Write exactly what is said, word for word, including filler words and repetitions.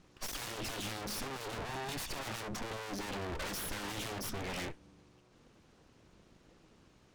جنسی مدام نیست که هم پول میذاریم از سر جنس میگیریم.